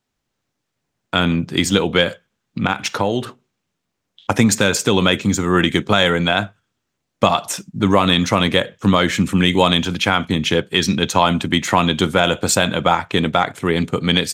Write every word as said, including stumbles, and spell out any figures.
and he's a little bit match cold. I think there's still the makings of a really good player in there, but the run-in trying to get promotion from League One into the Championship isn't the time to be trying to develop a centre-back in a back three and put minutes